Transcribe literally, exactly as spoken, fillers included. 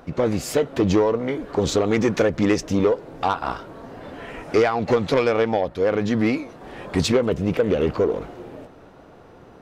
di quasi sette giorni con solamente tre pile stilo A A e ha un controller remoto R G B che ci permette di cambiare il colore.